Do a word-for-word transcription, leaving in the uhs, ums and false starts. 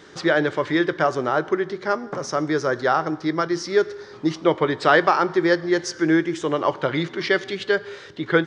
dass wir eine verfehlte Personalpolitik haben. Das haben wir seit Jahren thematisiert. Nicht nur Polizeibeamte werden jetzt benötigt, sondern auch Tarifbeschäftigte. Die